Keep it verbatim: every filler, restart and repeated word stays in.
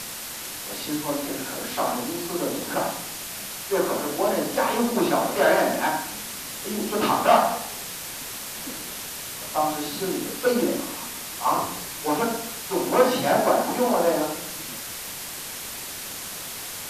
我心说这可是上市公司的女的，这可是国内家喻户晓的电视演员，哎呦，就躺这儿。我当时心里悲凉啊！我说有多少钱管不用了这个？